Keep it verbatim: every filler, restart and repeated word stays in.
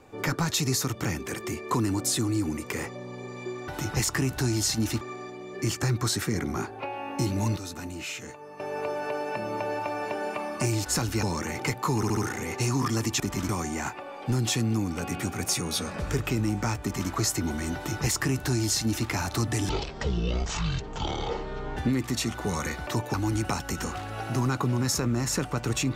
capaci di sorprenderti con emozioni uniche. È scritto il significato. Il tempo si ferma, il mondo svanisce. E il salviatore che corre e urla di gioia. Non c'è nulla di più prezioso, perché nei battiti di questi momenti è scritto il significato della tua vita. Mettici il cuore, tuo cuore ogni battito. Dona con un sms al quattro cinque